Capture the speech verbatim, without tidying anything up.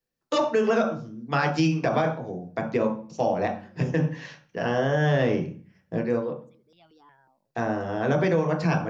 ตุ๊บหนึ่งแล้วก็มาจริงแต่ว่าโอ้โหแป๊บเดียวพอแล้วใช่แป๊บเดียวก็อ่าแล้วไปโดนมัทฉะ